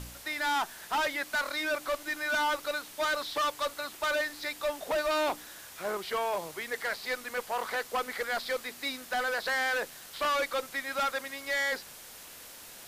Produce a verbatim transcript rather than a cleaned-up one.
Ahí está River con dignidad, con esfuerzo, con transparencia y con juego. Yo vine creciendo y me forjé con mi generación distinta a la de ayer. Soy continuidad de mi niñez.